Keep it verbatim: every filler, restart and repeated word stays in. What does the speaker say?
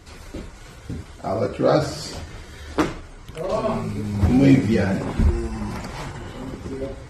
Albatross. Muy bien.